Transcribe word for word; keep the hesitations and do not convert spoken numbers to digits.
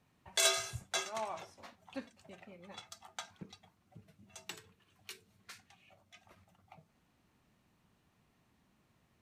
Bra så. Duktig kille.